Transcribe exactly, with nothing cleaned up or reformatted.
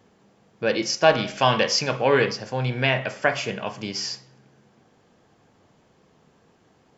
but its study found that Singaporeans have only met a fraction of this